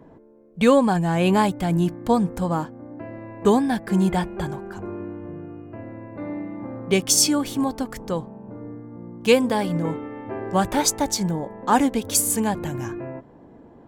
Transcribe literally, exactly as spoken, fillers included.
龍馬が描いた日本とはどんな国だったのか。歴史を紐解くと、現代の私たちのあるべき姿が